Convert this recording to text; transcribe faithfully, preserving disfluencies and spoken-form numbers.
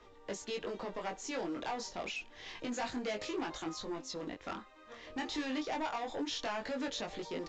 Es geht um Kooperation und Austausch, in Sachen der Klimatransformation etwa. Natürlich aber auch um starke wirtschaftliche Interessen.